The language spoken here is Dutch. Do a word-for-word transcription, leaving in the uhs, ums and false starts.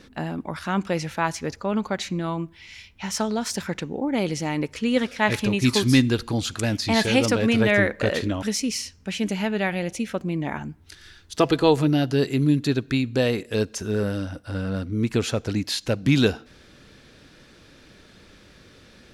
um, orgaanpreservatie bij het coloncarcinoom, ja, zal lastiger te beoordelen zijn. De klieren krijg heeft je niet goed. Heeft ook iets minder consequenties en het he, heeft dan ook bij minder, het rectocarcinoom. Uh, precies, patiënten hebben daar relatief wat minder aan. Stap ik over naar de immuuntherapie bij het uh, uh, microsatelliet stabiele